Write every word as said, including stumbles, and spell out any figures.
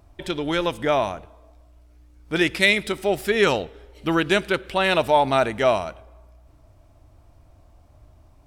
to the will of God, that he came to fulfill the redemptive plan of Almighty God.